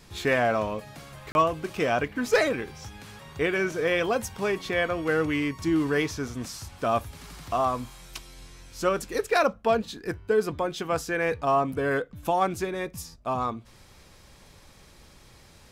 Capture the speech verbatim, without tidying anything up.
channel called the Chaotic Crusaders. It is a Let's Play channel where we do races and stuff. Um, so it's it's got a bunch. It, there's a bunch of us in it. Um, there Fawn's in it. Um,